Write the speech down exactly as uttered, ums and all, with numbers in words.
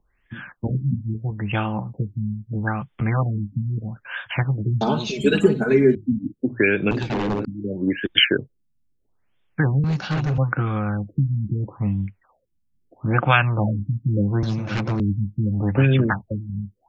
我我比较就是比较没有那么低的，还是我对啊，你觉得键盘类乐器数学能考那么低的意思是？对，因为它的那个记忆都很直观的，就是每个音它都有一个键，对吧？去打的。